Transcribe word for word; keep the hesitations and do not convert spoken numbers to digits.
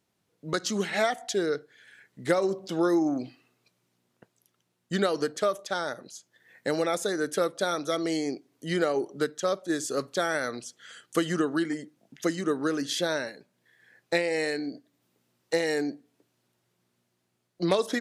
but you have to go through, you know, the tough times. And when I say the tough times, I mean, you know, the toughest of times for you to really, for you to really shine. And, and most people